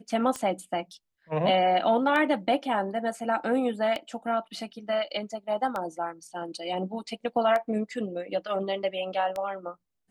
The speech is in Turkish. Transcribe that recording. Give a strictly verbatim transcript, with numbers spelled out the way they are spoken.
temas etsek, Hı hı. eee, onlar da backend'e mesela ön yüze çok rahat bir şekilde entegre edemezler mi sence? Yani bu teknik olarak mümkün mü ya da önlerinde bir engel var mı?